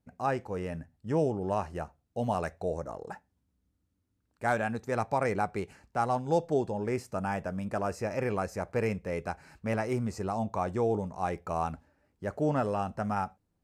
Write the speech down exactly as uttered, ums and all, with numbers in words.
aikojen joululahja omalle kohdalle. Käydään nyt vielä pari läpi. Täällä on loputon lista näitä, minkälaisia erilaisia perinteitä meillä ihmisillä onkaan joulun aikaan. Ja kuunnellaan tämä